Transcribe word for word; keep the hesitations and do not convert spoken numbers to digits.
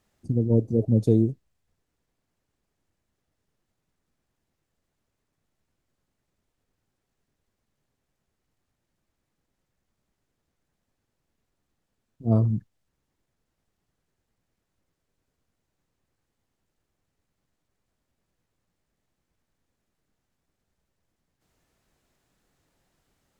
इसलिए बहुत रखना चाहिए। हाँ।